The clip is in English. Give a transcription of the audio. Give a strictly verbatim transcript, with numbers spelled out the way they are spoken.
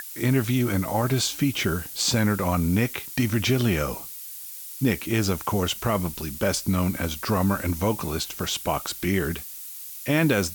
interview an artist feature centered on Nick DiVirgilio. Nick is, of course, probably best known as drummer and vocalist for Spock's Beard, and as